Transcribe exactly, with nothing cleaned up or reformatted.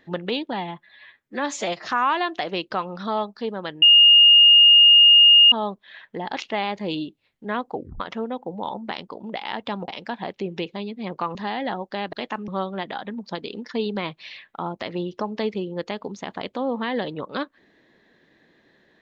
Mình biết là nó sẽ khó lắm, tại vì còn hơn khi mà mình hơn là ít ra thì nó cũng mọi thứ nó cũng ổn, bạn cũng đã ở trong một bạn có thể tìm việc hay như thế nào, còn thế là ok. Cái tâm hơn là đợi đến một thời điểm khi mà ờ, tại vì công ty thì người ta cũng sẽ phải tối ưu hóa lợi nhuận á.